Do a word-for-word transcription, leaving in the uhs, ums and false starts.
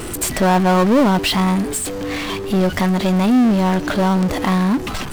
To available options, you can rename your cloned app